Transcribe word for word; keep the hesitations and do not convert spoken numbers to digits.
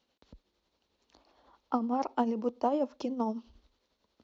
омар алибутаев кино